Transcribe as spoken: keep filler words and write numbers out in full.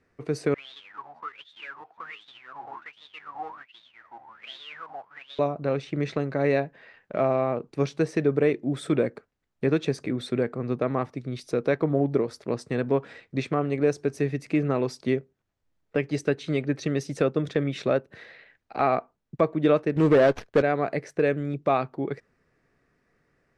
profesor další myšlenka je, uh, tvořte si dobrý úsudek. Je to český úsudek, on to tam má v té knížce, to je jako moudrost vlastně, nebo když mám někde specifické znalosti, tak ti stačí někdy tři měsíce o tom přemýšlet a pak udělat jednu věc, která má extrémní páku,